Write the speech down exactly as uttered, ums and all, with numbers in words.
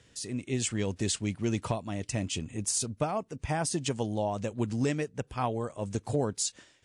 in Israel this week really caught my attention. It's about the passage of a law that would limit the power of the courts